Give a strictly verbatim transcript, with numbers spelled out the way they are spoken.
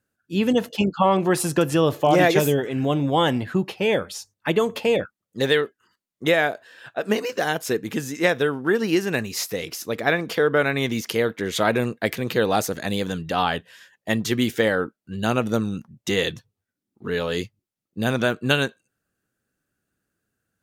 Even if King Kong versus Godzilla fought yeah, each guess, other and one won, who cares? I don't care. Yeah, they're, yeah uh, maybe that's it because yeah, there really isn't any stakes. Like I didn't care about any of these characters, so I didn't. I couldn't care less if any of them died. And to be fair, none of them did. Really, none of them. None of.